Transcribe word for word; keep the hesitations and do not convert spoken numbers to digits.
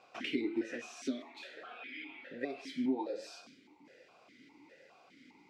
keep this as such. This was